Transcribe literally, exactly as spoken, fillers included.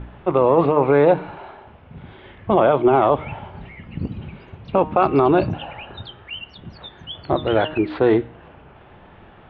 Are those over here? Well, I have now. No pattern on it. Not that I can see.